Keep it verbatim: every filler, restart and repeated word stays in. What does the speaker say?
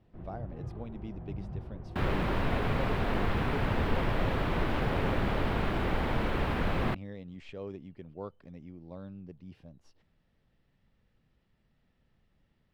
environment. It's going to be the biggest difference. Here, and you show that you can work and that you learn the defense.